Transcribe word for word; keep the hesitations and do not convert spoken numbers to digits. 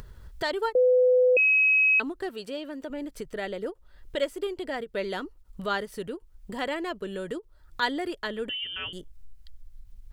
తరువాత ప్రముఖ విజయవంతమైన చిత్రాలలో ప్రెసిడెంట్ గారి పెళ్ళాం, వారసుడు, ఘరానా బుల్లోడు, అల్లరి అల్లుడు ఉన్నాయి.